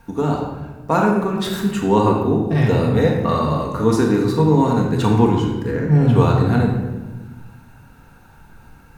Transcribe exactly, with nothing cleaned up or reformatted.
누가 빠른 걸 참 좋아하고 네. 그 다음에 어, 그것에 대해서 선호하는데 정보를 줄 때 음. 좋아하긴 하는